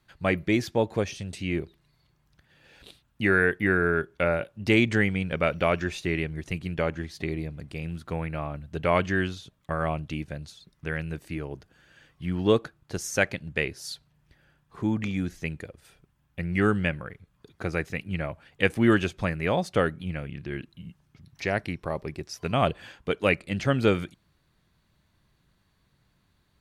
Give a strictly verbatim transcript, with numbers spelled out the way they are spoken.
My baseball question to you. You're you're uh, daydreaming about Dodger Stadium. You're thinking Dodger Stadium. A game's going on. The Dodgers are on defense. They're in the field. You look to second base. Who do you think of in your memory? Because I think, you know, if we were just playing the All-Star, you know, you, there, Jackie probably gets the nod. But, like, in terms of